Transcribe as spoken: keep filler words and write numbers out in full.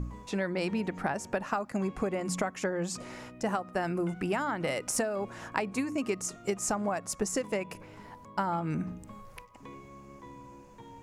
or maybe depressed, but how can we put in structures to help them move beyond it? So I do think it's it's somewhat specific. Um,